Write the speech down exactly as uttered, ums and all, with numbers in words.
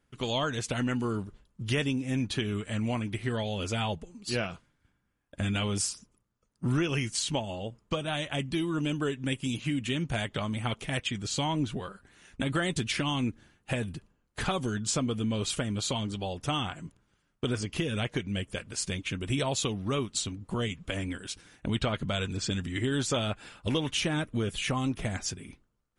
artist I remember getting into and wanting to hear all his albums. Yeah. And I was really small, but I, I do remember it making a huge impact on me, how catchy the songs were. Now, granted, Sean had covered some of the most famous songs of all time, but as a kid, I couldn't make that distinction. But he also wrote some great bangers, and we talk about it in this interview. Here's uh, a little chat with Shaun Cassidy.